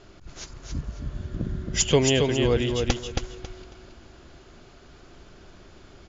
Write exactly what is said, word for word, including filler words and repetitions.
Что мне это говорить?